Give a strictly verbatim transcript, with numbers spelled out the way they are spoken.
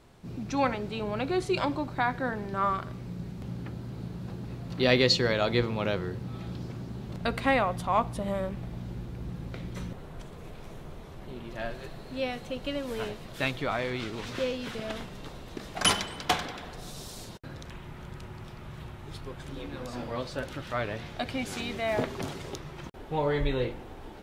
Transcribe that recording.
Jordan, do you want to go see Uncle Cracker or not? Yeah, I guess you're right. I'll give him whatever. Okay, I'll talk to him. Here, do you have it? Yeah, take it and leave. Thank you, I owe you. Yeah, you do. This book's email and we're all set for Friday. Okay, see you there. Come on, we're gonna be late.